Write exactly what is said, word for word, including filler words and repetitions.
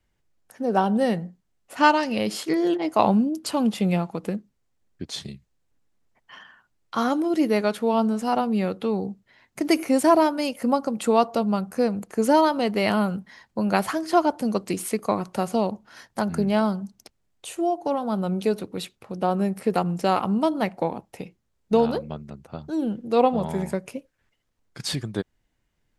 근데 나는 사랑에 신뢰가 엄청 중요하거든. 그치. 아무리 내가 좋아하는 사람이어도, 근데 그 사람이 그만큼 좋았던 만큼 그 사람에 대한 뭔가 상처 같은 것도 있을 것 같아서 난 음. 그냥 추억으로만 남겨두고 싶어. 나는 그 남자 안 만날 것 같아. 아, 너는? 안 만난다. 응, 너라면 어떻게 어, 생각해? 그치. 근데